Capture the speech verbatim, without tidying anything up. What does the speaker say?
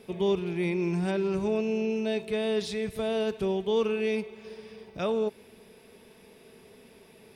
ضر هل هن كاشفات ضره أو